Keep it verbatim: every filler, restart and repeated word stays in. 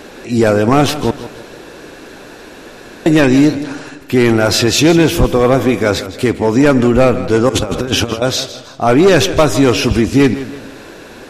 Y además con... añadir que en las sesiones fotográficas, que podían durar de dos a tres horas, había espacio suficiente